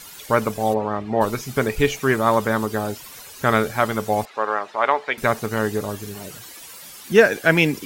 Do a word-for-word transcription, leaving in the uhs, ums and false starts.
spread the ball around more. This has been a history of Alabama guys kind of having the ball spread around. So I don't think that's a very good argument either. Yeah, I mean,